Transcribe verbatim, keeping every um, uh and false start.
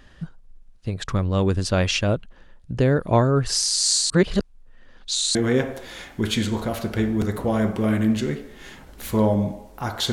Things swam low with his eyes shut. There are here, which is look after people with acquired brain injury from accidents.